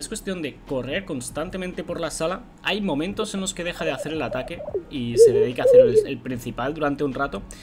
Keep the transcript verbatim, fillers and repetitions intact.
Es cuestión de correr constantemente por la sala. Hay momentos en los que deja de hacer el ataque y se dedica a hacer el, el principal durante un rato.